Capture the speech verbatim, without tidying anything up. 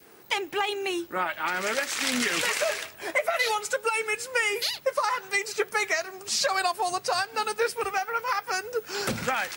Then blame me. Right, I am arresting you. Listen, if anyone's to blame, it's me. If I hadn't been such a big head and showing off all the time, none of this would have ever have happened. Right.